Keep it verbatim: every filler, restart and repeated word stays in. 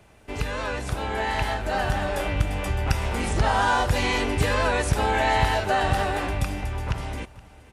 Endures forever. His love endures forever.